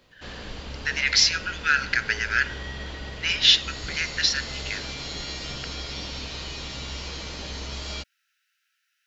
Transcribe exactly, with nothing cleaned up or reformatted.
De direcció global cap a llevant, neix el Collet de Sant Miquel.